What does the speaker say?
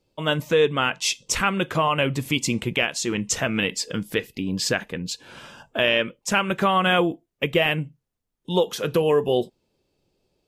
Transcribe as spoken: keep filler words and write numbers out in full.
And then third match, Tam Nakano defeating Kagetsu in ten minutes and fifteen seconds. Um, Tam Nakano, again, looks adorable.